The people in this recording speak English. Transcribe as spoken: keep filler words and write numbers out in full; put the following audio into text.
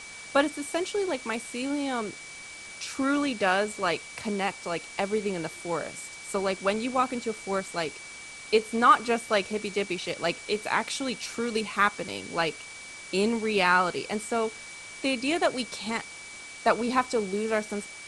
But it's essentially like mycelium truly does like connect like everything in the forest. So like when you walk into a forest, like it's not just like hippy dippy shit. Like it's actually truly happening like in reality. And so the idea that we can't, that we have to lose our sense